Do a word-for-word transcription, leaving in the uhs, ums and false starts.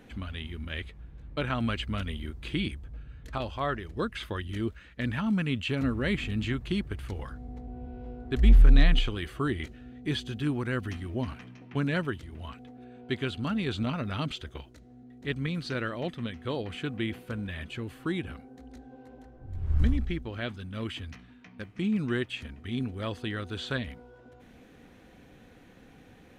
money you make, but how much money you keep, how hard it works for you, and how many generations you keep it for. To be financially free is to do whatever you want, whenever you want, because money is not an obstacle. It means that our ultimate goal should be financial freedom. Many people have the notion that being rich and being wealthy are the same.